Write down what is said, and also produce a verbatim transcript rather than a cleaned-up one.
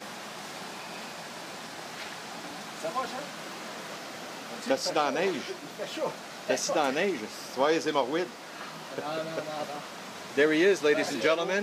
Ça va, chef? T'es assis dans la neige? Il fait chaud. T'es assis dans la neige? Tu vois les hémorroïdes? Non, non, non, non. There he is, ladies and gentlemen.